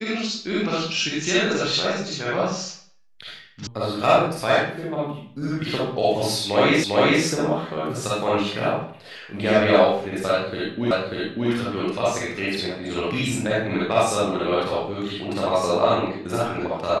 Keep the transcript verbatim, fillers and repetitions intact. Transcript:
Wirklich irgendwas Spezielles, also ich weiß nicht mehr was. Also gerade im zweiten Film haben die, üb- ich glaube, auch was Neues, Neues gemacht, das es davor nicht gab. Und die haben ja auch für den zweiten Film ultra, ultra viel unter Wasser gedreht, deswegen hatten die so Riesenbecken mit Wasser, wo die Leute auch wirklich unter Wasser sahen und Sachen gemacht haben.